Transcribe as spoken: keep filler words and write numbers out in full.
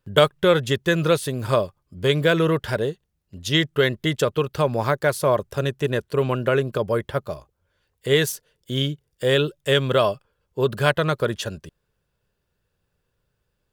Doctor Jitendra Singh ବେଙ୍ଗାଲୁରୁଠାରେ G twenty ଚତୁର୍ଥ ମହାକାଶ ଅର୍ଥନୀତି ନେତୃମଣ୍ଡଳୀଙ୍କ ବୈଠକ, ଏସ୍ ଇ ଏଲ୍ ଏମ୍ ର ଉଦ୍‌ଘାଟନ କରିଛନ୍ତି ।